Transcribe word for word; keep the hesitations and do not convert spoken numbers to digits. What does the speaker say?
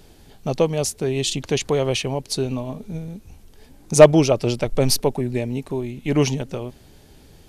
Natomiast jeśli ktoś pojawia się obcy, no, zaburza to, że tak powiem, spokój w Gajemniku i, i różnie to